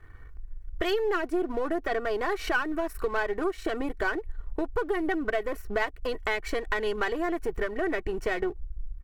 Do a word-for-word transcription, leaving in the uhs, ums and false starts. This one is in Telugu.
ప్రేమ్ నాజీర్ మూడో తరమైన షానవాస్ కుమారుడు Shameer Khan Uppukandam brothers back in action అనే మలయాళ చిత్రంలో నటించాడు.